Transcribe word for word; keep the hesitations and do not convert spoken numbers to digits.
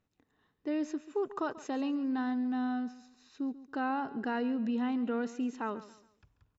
There is a food court selling Nanakusa Gayu behind Dorsey's house.